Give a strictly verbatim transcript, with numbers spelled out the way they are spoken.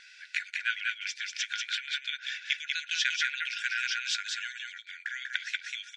que han quedado una de las chicas en ese momento y por tanto se han generado esa desarrollo con rock, hip hop.